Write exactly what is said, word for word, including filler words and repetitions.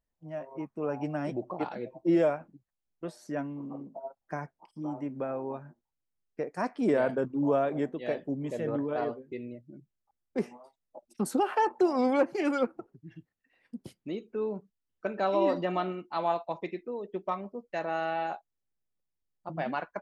itu lagi naik. Buka, gitu. Iya. Terus yang kaki di bawah kayak kaki ya, ya ada dua gitu, ya, kayak kumisnya dua gitu. Ih, sesuatu gitu. Nah itu kan kalau iya. zaman awal COVID itu cupang tuh secara apa ya, market